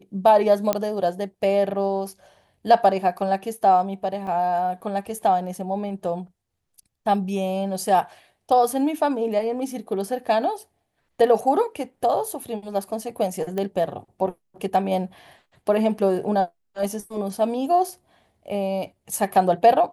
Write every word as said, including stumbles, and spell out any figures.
varias mordeduras de perros. La pareja con la que estaba, mi pareja con la que estaba en ese momento también, o sea, todos en mi familia y en mis círculos cercanos, te lo juro que todos sufrimos las consecuencias del perro, porque también, por ejemplo, una vez unos amigos eh, sacando al perro.